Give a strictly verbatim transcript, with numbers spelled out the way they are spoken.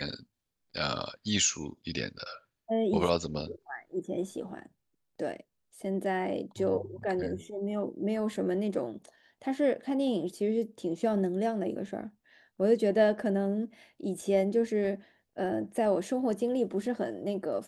呃艺术一点的，嗯，我不知道怎么。以前喜欢，对，现在就我感觉是没有没有什么那种，它是看电影其实是挺需要能量的一个事儿，我就觉得可能以前就是呃，在我生活经历不是很那个